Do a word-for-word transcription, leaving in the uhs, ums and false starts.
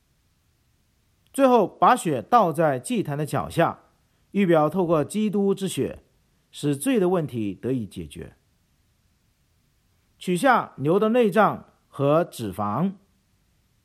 最后把血倒在祭坛的脚下，预表透过基督之血，使罪的问题得以解决。取下牛的内脏和脂肪，